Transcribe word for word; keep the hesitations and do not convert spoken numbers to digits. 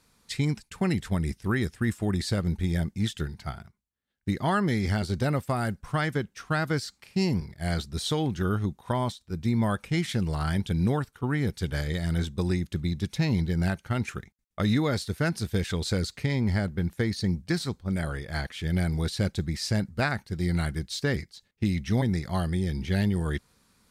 eighteenth, twenty twenty-three at three forty-seven p m Eastern Time. The Army has identified Private Travis King as the soldier who crossed the demarcation line to North Korea today and is believed to be detained in that country. A U S defense official says King had been facing disciplinary action and was set to be sent back to the United States. He joined the Army in January